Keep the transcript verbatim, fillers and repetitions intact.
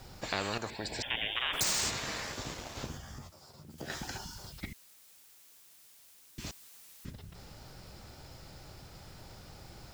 ¿A dónde fuiste?